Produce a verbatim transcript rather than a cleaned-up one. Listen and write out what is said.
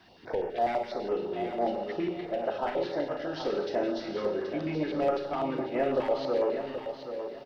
Coat absolutely. It won't peak at the highest temperature, so the tendency to overheating is not as common, and also